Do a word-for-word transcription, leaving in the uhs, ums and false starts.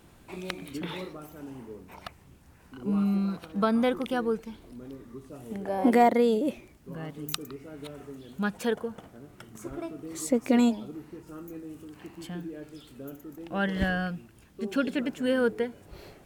बंदर को क्या बोलते हैं? गरे। मच्छर को सिकड़ी। अच्छा, और जो छोटे छोटे चूहे होते हैं